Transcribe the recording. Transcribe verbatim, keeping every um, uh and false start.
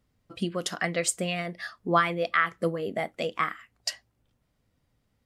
people to understand why they act the way that they act.